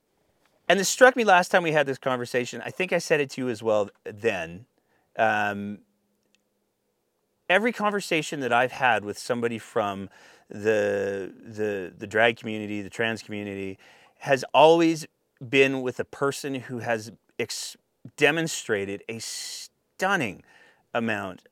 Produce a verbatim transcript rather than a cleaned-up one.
And this struck me last time we had this conversation. I think I said it to you as well then. Um, every conversation that I've had with somebody from the, the, the drag community, the trans community, has always been with a person who has ex- demonstrated a stunning amount